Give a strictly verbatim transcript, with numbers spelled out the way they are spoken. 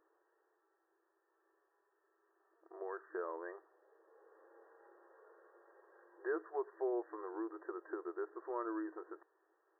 More shelving. This was full from the router to the tutor. This is one of the reasons that